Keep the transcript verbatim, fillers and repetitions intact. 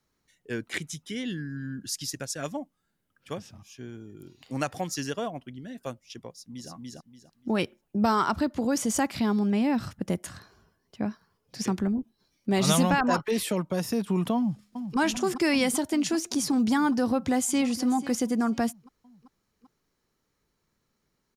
euh, critiquer le, ce qui s'est passé avant. Tu vois, je... on apprend de ses erreurs, entre guillemets. Enfin, je sais pas, c'est bizarre, bizarre, bizarre. Oui, ben après, pour eux, c'est ça, créer un monde meilleur, peut-être. Tu vois, tout simplement. Mais on je sais pas. Taper moi... sur le passé tout le temps. Moi, je trouve qu'il y a certaines choses qui sont bien de replacer, justement, que c'était dans le passé.